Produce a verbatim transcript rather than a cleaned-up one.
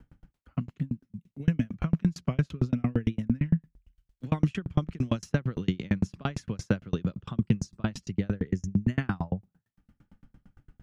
Pumpkin. Wait a minute. Pumpkin spice wasn't already in there? Well, I'm sure pumpkin was separately and spice was separately, but pumpkin spice together is now